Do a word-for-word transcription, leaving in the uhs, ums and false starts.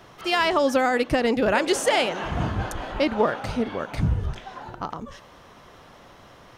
The eye holes are already cut into it. I'm just saying. It'd work. It'd work. Um,